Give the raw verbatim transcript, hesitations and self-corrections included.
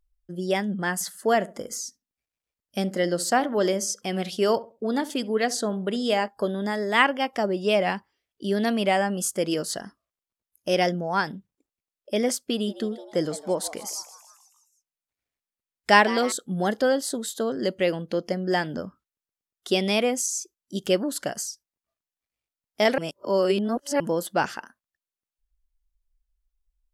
volvían más fuertes. Entre los árboles emergió una figura sombría con una larga cabellera y una mirada misteriosa. Era el Moán, el espíritu de los bosques. Carlos, muerto del susto, le preguntó temblando: ¿Quién eres y qué buscas? Él hoy no en voz baja: